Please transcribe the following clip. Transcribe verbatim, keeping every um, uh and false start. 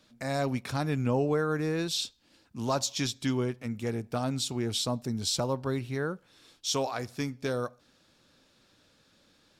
eh, we kind of know where it is. Let's just do it and get it done so we have something to celebrate here. So I think they're